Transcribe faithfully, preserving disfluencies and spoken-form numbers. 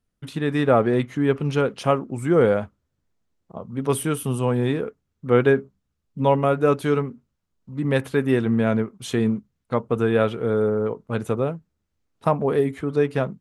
Ultiyle değil abi. E Q yapınca çar uzuyor ya. Abi bir basıyorsun Zonya'yı böyle normalde atıyorum bir metre diyelim yani şeyin kapladığı yer e, haritada. Tam o E Q'dayken